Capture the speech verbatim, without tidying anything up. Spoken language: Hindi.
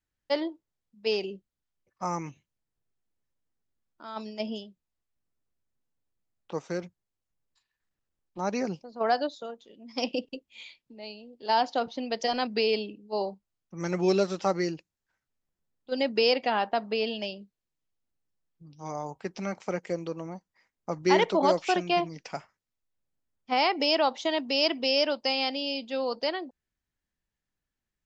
बेल। बेल। आम। आम नहीं। तो फिर नारियल। तो थोड़ा तो सोच। नहीं। नहीं, लास्ट ऑप्शन बचा ना, बेल वो। तो मैंने बोला तो था बेल। तूने बेर कहा था, बेल नहीं। वाह, कितना फर्क है इन दोनों में। अब बेर अरे तो कोई बहुत फर्क ऑप्शन भी है। नहीं था। है, बेर ऑप्शन है। बेर बेर होते हैं, यानी जो होते हैं ना,